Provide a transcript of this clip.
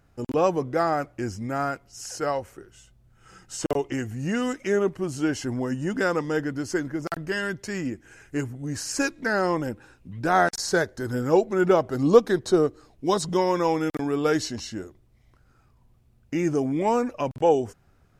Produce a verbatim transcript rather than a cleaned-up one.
The love of God is not selfish. So if you're in a position where you got to make a decision, because I guarantee you, if we sit down and dissect it and open it up and look into what's going on in a relationship, either one or both